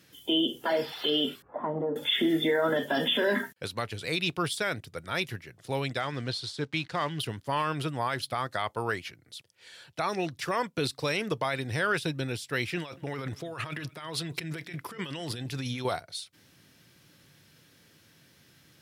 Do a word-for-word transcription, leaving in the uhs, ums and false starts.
state by state kind of choose your own adventure. As much as eighty percent of the nitrogen flowing down the Mississippi comes from farms and livestock operations. Donald Trump has claimed the Biden-Harris administration let more than four hundred thousand convicted criminals into the U S